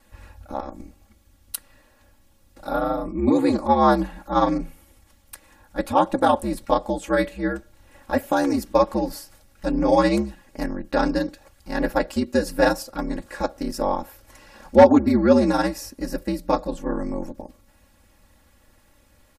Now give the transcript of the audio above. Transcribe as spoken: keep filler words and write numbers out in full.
Um, uh, moving on, um, I talked about these buckles right here. I find these buckles annoying and redundant, and if I keep this vest, I'm going to cut these off. What would be really nice is if these buckles were removable.